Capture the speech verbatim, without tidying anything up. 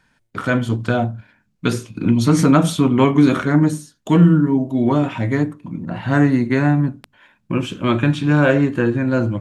الخامس وبتاع. بس المسلسل نفسه اللي هو الجزء الخامس كله جواه حاجات هري جامد، ملوش ما كانش لها أي تلاتين لازمة.